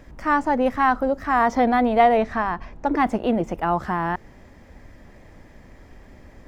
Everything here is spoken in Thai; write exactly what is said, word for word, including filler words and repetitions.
ค่ะสวัสดีค่ะคุณลูกค้าเชิญหน้านี้ได้เลยค่ะต้องการเช็คอินหรือเช็คเอาท์คะ